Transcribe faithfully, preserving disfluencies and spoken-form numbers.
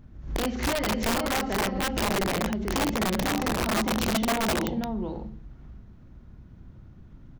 It is clear that Singapore President has taken an important constitutional role.